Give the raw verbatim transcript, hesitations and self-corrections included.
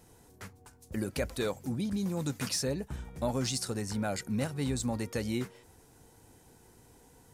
Le capteur huit millions de pixels enregistre des images merveilleusement détaillées